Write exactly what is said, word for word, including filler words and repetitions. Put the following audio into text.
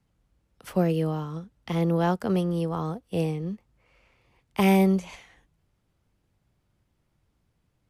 for you all and welcoming you all in. And